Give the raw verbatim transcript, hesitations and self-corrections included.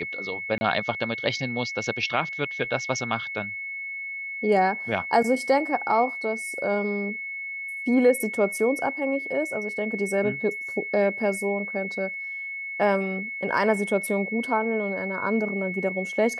gibt. Also wenn er einfach damit rechnen muss, dass er bestraft wird für das, was er macht, dann Ja, ja. also ich denke auch, dass ähm, vieles situationsabhängig ist. Also ich denke, dieselbe Hm. Pe po- äh, Person könnte ähm, in einer Situation gut handeln und in einer anderen dann wiederum schlecht.